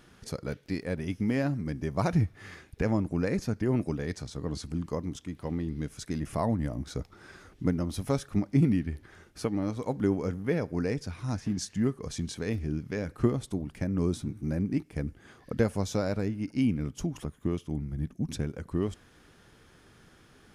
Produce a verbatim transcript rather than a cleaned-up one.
Så, eller det er det ikke mere, men det var det. Der var en rollator, det var en rollator, så kan der selvfølgelig godt måske komme en med forskellige farvenuancer. Men når man så først kommer ind i det, så man også opleve, at hver rollator har sin styrke og sin svaghed. Hver kørestol kan noget, som den anden ikke kan. Og derfor så er der ikke en eller to slags kørestol, men et utal af kørestol.